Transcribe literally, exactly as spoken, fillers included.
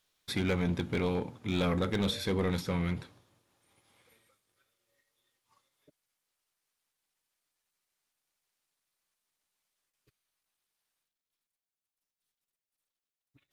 posiblemente, pero la verdad que no estoy seguro en este momento.